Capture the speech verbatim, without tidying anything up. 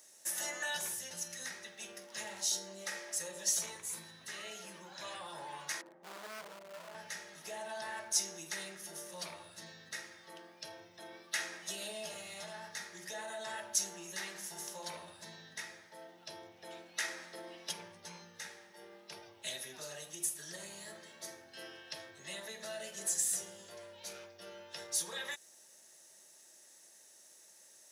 Tell us it's good to be compassionate. Ever since the day you were born, you got a lot to be thankful for. Yeah, we've got a lot to be thankful for. Everybody gets the land, and everybody gets a seed. So every